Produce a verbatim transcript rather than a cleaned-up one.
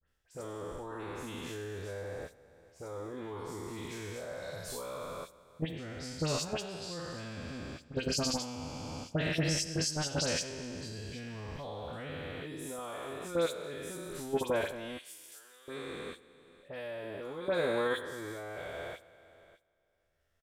some reporting features that, some invoicing features as well. Interesting. So how does this work then? Does someone, like, this is not a site open to the general public, right? It's not. It's a, it's a tool that we use internally, and the way that it works is that